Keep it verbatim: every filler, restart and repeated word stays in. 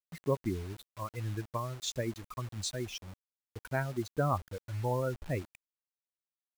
globules are in an advanced stage of condensation, the cloud is darker and more opaque.